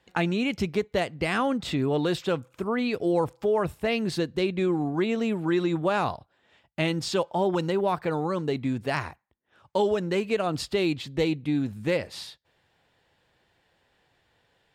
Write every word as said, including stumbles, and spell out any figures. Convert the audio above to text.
I needed to get that down to a list of three or four things that they do really, really well. And so, oh, when they walk in a room, they do that. Oh, when they get on stage, they do this.